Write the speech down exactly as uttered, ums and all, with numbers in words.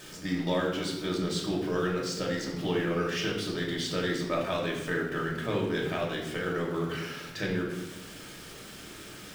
It's the largest business school program that studies employee ownership, so they do studies about how they fared during COVID, how they fared over tenured